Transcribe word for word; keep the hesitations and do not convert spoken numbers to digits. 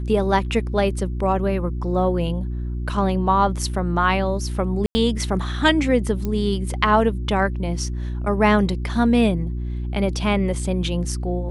The electric lights of Broadway were glowing, calling moths from miles, from leagues, from hundreds of leagues out of darkness around to come in and attend the singeing school.